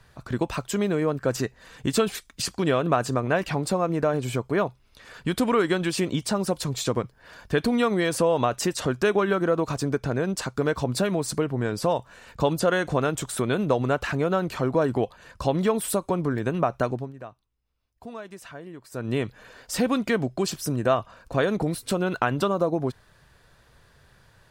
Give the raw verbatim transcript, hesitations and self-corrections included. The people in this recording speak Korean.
그리고 박주민 의원까지 이천십구 년 마지막 날 경청합니다 해주셨고요. 유튜브로 의견 주신 이창섭 청취자분, 대통령 위에서 마치 절대 권력이라도 가진 듯하는 작금의 검찰 모습을 보면서 검찰의 권한 축소는 너무나 당연한 결과이고 검경 수사권 분리는 맞다고 봅니다. 콩아이디 사일육사 님, 세 분께 묻고 싶습니다. 과연 공수처는 안전하다고 보십니까?